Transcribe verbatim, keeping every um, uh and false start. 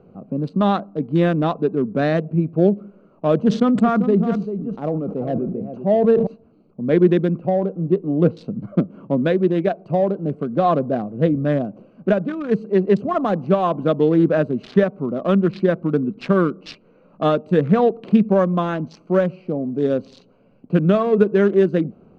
And it's not, again, not that they're bad people. Uh, just sometimes, sometimes they, just, they just, I don't know if they haven't been taught it, or maybe they've been taught it and didn't listen. Or maybe they got taught it and they forgot about it. Amen. But I do, it's, it's one of my jobs, I believe, as a shepherd, an under-shepherd in the church, uh, to help keep our minds fresh on this, to know that there is a